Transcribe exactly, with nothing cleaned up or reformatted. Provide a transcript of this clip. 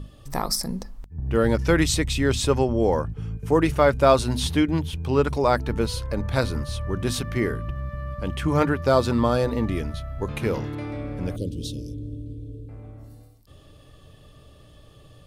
thousand. During a thirty-six year civil war, forty-five thousand students, political activists, and peasants were disappeared, and two hundred thousand Mayan Indians were killed in the countryside.